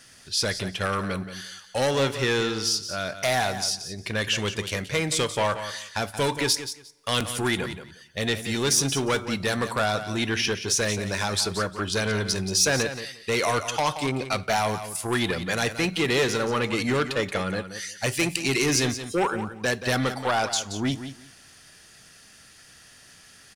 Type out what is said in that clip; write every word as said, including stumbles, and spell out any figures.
second term, and all of his uh, ads in connection with the campaign so far have focused on freedom. And if you listen to what the Democrat leadership is saying in the House of Representatives and the Senate, they are talking about freedom. And I think it is, and I want to get your take on it, I think it is important that Democrats re